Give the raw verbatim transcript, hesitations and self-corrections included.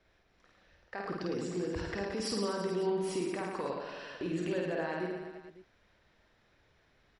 Kako to izgleda? Kakvi su mladi glumci? Kako izgleda raditi?